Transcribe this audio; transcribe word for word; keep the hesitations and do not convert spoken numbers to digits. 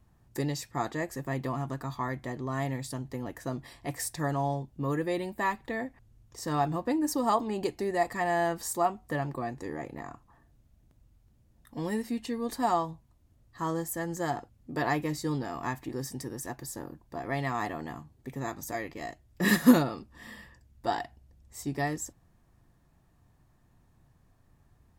finished projects if I don't have like a hard deadline or something, like some external motivating factor. So I'm hoping this will help me get through that kind of slump that I'm going through right now. Only the future will tell how this ends up, but I guess you'll know after you listen to this episode. But right now I don't know because I haven't started yet. But see you guys